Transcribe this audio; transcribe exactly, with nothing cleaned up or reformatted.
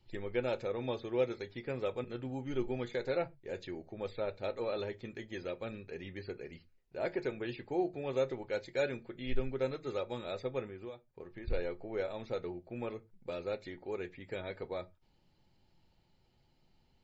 ke magana a taron masu ruwa da tsaki kan zaben na dubu biyu da goma sha tara ya ce hukumar sa ta ɗau alhakin ɗage zaben ɗari bisa ɗari. Da aka tambaye shi ko hukumar za ta buƙaci ƙarin kuɗi don gudanar da zaben a Asabar mai zuwa, Farfesa Yakubu ya amsa da hukumar ba za ta yi ƙorafi kan haka ba.